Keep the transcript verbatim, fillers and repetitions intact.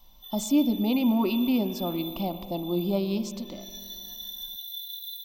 I see that many more Indians are in camp than were here yesterday.